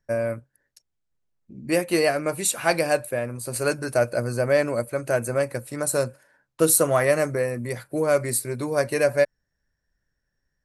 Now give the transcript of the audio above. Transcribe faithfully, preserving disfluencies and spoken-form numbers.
بيحكي يعني ما فيش حاجة هادفة، يعني المسلسلات بتاعت زمان وأفلام بتاعت زمان كان في مثلا قصة معينة ب- بيحكوها بيسردوها كده.